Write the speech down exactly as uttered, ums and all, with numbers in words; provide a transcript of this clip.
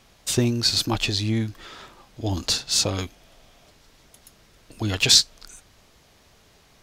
things as much as you want. So we are just